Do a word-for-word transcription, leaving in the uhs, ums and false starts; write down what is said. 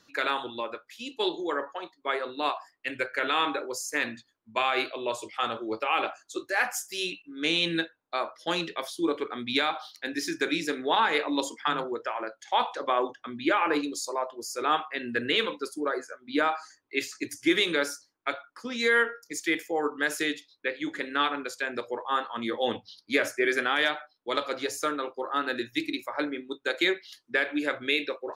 Kalamullah, the people who are appointed by Allah, and the kalam that was sent by Allah subhanahu wa ta'ala. So that's the main uh, point of Surah Al-Anbiya, and this is the reason why Allah subhanahu wa ta'ala talked about Anbiya alayhi salatu wassalam, and the name of the surah is Anbiya. It's, it's giving us a clear, straightforward message that you cannot understand the Quran on your own. Yes, there is an ayah, وَلَقَدْ يَسَّرْنَا الْقُرْآنَ لِلذِّكْرِ فَهَلْ مِن مُدَّكِرٍ, that we have made the Quran